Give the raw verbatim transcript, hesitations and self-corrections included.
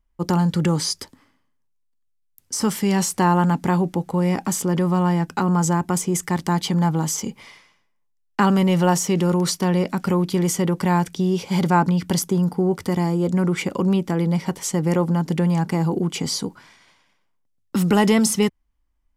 O talentu dost. Sofia stála na prahu pokoje a sledovala, jak Alma zápasí s kartáčem na vlasy. Alminy vlasy dorůstaly a kroutily se do krátkých, hedvábných prstýnků, které jednoduše odmítaly nechat se vyrovnat do nějakého účesu. V bledém světlu